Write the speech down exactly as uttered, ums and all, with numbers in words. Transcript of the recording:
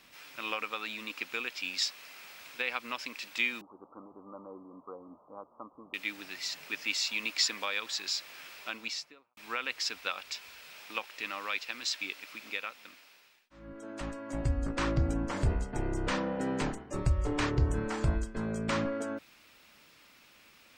and a lot of other unique abilities, they have nothing to do with the primitive mammalian brain. They have something to do with this, with this unique symbiosis, and we still have relics of that locked in our right hemisphere if we can get at them.